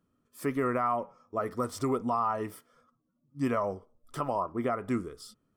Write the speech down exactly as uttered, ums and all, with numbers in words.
figure it out. Like, let's do it live. You know, come on, we got to do this.